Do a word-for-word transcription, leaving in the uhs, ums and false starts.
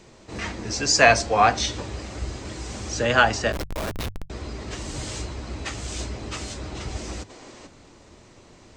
This is Sasquatch. Say hi, Sasquatch.